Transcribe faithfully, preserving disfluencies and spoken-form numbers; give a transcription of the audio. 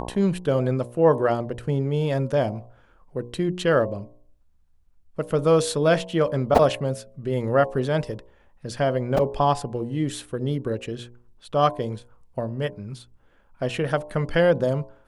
tombstone in the foreground between me and them were two cherubim. But for those celestial embellishments being represented as having no possible use for knee breeches, stockings, or mittens, I should have compared them